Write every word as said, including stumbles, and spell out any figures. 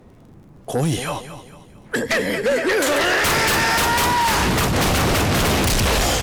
来いよ。